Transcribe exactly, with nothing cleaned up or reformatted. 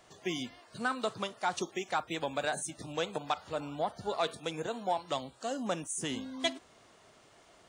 ពីឆ្នាំដល់ថ្មិញការជុកពីការពារបំបត្តិស៊ីថ្មិញបំបត្តិក្លិនមាត់ធ្វើឲ្យថ្មិញរឹងមាំដងកើមិនស៊ី